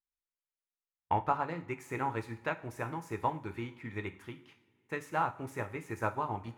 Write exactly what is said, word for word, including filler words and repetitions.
En parallèle d'excellents résultats concernant ses ventes de véhicules électriques, Tesla a conservé ses avoirs en Bitcoin.